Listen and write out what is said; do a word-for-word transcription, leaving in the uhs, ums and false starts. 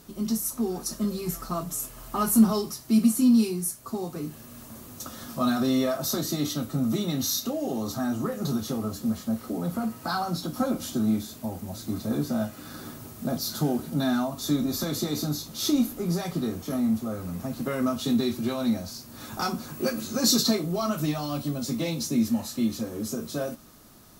into sport and youth clubs. Alison Holt, B B C News, Corby. Well, now the uh, Association of Convenience Stores has written to the Children's Commissioner calling for a balanced approach to the use of mosquitoes. Uh, let's talk now to the Association's Chief Executive, James Lohman. Thank you very much indeed for joining us. Um, let's, let's just take one of the arguments against these mosquitoes, that uh,